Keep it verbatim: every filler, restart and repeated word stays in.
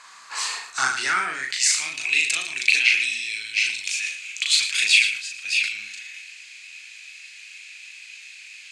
un bien euh, qui sera dans l'état dans lequel je l'ai, euh, je l'ai mis. Tout simplement. Précieux, c'est précieux.